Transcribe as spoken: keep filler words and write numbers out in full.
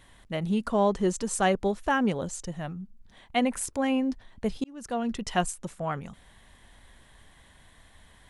Then he called his disciple Famulus to him, and explained that he was going to test the formula.